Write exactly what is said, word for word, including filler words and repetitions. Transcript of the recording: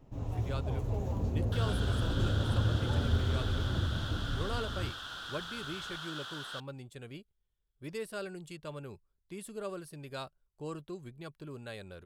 ఫిర్యాదులు, నిత్యావసర సరుకులకు సంబంధించిన ఫిర్యాదులు, రుణాలపై వడ్డీ రీషెడ్యూలుకు సంబంధించినవి, విదేశాల నుంచి తమను తీసుకురావలసిందిగా కోరుతూ విజ్ఞప్తులు ఉన్నాయన్నారు.